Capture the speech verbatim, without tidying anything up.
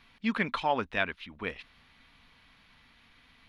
You can call it that if you wish.